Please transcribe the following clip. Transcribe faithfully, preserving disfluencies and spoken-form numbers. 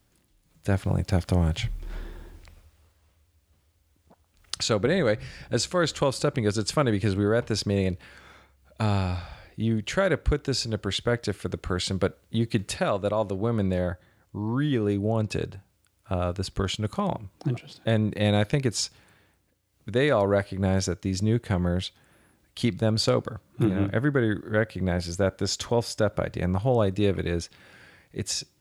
Definitely tough to watch. So, but anyway, as far as twelve stepping goes, it's funny because we were at this meeting and uh, you try to put this into perspective for the person, but you could tell that all the women there really wanted uh, this person to call them. Interesting. And and I think it's, they all recognize that these newcomers keep them sober. Mm-hmm. You know, everybody recognizes that this twelve step idea, and the whole idea of it is, it's